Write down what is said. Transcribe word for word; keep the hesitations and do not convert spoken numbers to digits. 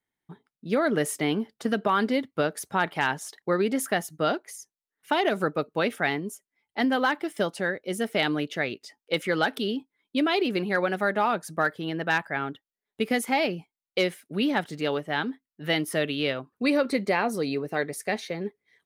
You're listening to the Bonded Books podcast, where we discuss books, fight over book boyfriends, and the lack of filter is a family trait. If you're lucky, you might even hear one of our dogs barking in the background. Because hey, if we have to deal with them, then so do you. We hope to dazzle you with our discussion.